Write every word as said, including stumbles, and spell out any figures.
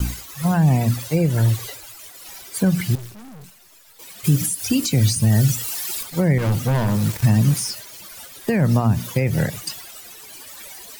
My favorite. So Pete, Pete's teacher says, wear your long pants. They're my favorite.